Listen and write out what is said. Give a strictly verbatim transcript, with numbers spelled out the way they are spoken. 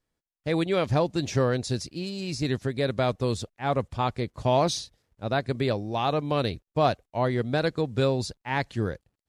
Hey, when you have health insurance, it's easy to forget about those out-of-pocket costs. Now, that can be a lot of money, but are your medical bills accurate?